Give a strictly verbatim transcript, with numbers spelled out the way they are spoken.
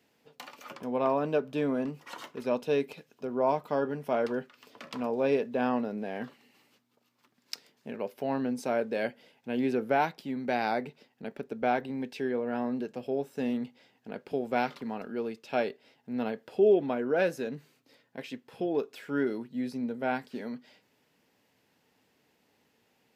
And what I'll end up doing is I'll take the raw carbon fiber and I'll lay it down in there. And it'll form inside there. And I use a vacuum bag and I put the bagging material around it, the whole thing, and I pull vacuum on it really tight. And then I pull my resin, actually pull it through using the vacuum.